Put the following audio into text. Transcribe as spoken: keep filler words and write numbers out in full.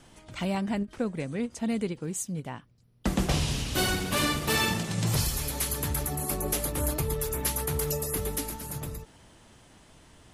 다양한 프로그램을 전해드리고 있습니다.